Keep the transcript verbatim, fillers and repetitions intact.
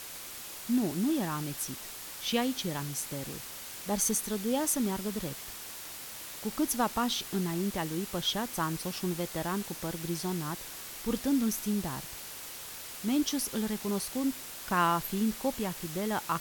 Nu, nu era amețit. Și aici era misterul, dar se străduia să meargă drept. Cu câțiva pași înaintea lui pășea Țanțoș, un veteran cu păr grizonat, purtând un standard. Mencius îl recunoscu ca fiind copia fidelă a